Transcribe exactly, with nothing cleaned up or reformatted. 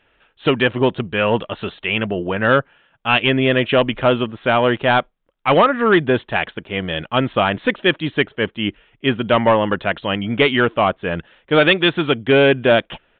so difficult to build a sustainable winner uh, in the N H L because of the salary cap. I wanted to read this text that came in, unsigned. six fifty, six fifty is the Dunbar Lumber text line. You can get your thoughts in, because I think this is a good uh,